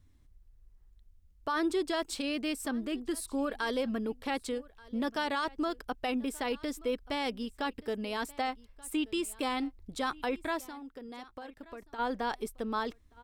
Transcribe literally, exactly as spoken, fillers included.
पंज जां छे दे संदिग्ध स्कोर आह्‌ले मनुक्खै च, नकारात्मक एपेंडिसाइटिस दे भैऽ गी घट्ट करने आस्तै सी टी स्कैन जां अल्ट्रासाउंड कन्नै परख पड़ताल दा इस्तेमाल